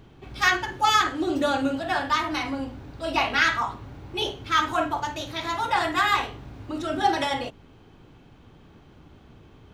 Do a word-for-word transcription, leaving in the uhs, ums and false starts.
ทางตั้งกว้างมึงเดินมึงก็เดินได้ทำไมมึงตัวใหญ่มากหรอนี่ทางคนปกติใครๆก็เดินได้มึงชวนเพื่อนมาเดินดิ